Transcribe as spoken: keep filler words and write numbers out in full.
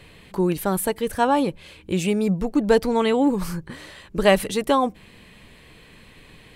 Il fait un sacré travail et je lui ai mis beaucoup de bâtons dans les roues. Bref, j'étais en